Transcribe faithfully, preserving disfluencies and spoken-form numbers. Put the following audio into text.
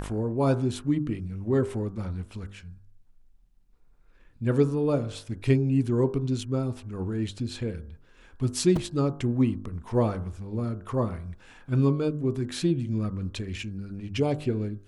For why this weeping, and wherefore thine affliction? Nevertheless, the king neither opened his mouth nor raised his head, but ceased not to weep and cry with a loud crying, and lament with exceeding lamentation, and ejaculate